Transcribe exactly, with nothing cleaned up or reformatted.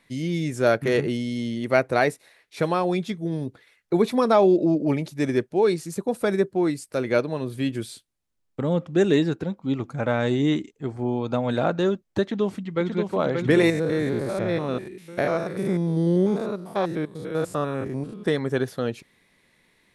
Pisa, que é- Uhum. e vai atrás. Chama o Indigun. Eu vou te mandar o, o, o link dele depois e você confere depois, tá ligado, mano? Os vídeos. Pronto, beleza, tranquilo, cara. Aí eu vou dar uma olhada e eu até te dou um feedback do que, que eu acho do. Beleza, beleza. É, mano. É, tem muita, muito tema interessante.